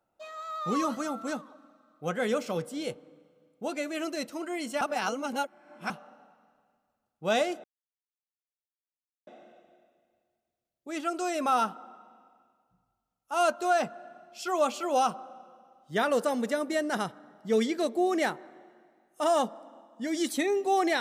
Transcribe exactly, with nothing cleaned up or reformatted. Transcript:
不用不用不用，我这儿有手机，我给卫生队通知一下，白了吗？他啊，喂，卫生队吗？啊，对，是我是我，雅鲁藏布江边呢，有一个姑娘，哦，有一群姑娘。